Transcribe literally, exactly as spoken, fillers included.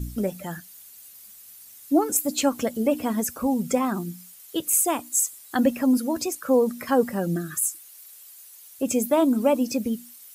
liquor. Once the chocolate liquor has cooled down, it sets and becomes what is called cocoa mass. It is then ready to be